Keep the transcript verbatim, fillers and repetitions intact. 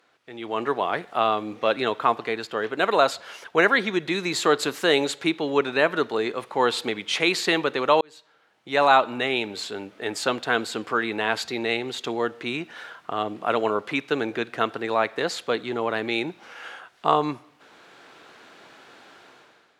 And you wonder why, um, but, you know, complicated story. But nevertheless, whenever he would do these sorts of things, people would inevitably, of course, maybe chase him, but they would always yell out names, and, and sometimes some pretty nasty names toward P. Um, I don't want to repeat them in good company like this, but you know what I mean. Um,